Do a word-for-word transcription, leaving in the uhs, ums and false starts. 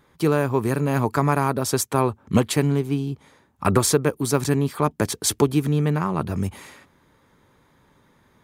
Tilého věrného kamaráda se stal mlčenlivý a do sebe uzavřený chlapec s podivnými náladami.